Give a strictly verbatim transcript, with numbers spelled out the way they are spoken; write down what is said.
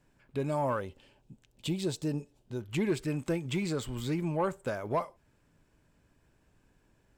denarii. Jesus didn't, the Judas didn't think Jesus was even worth that. What?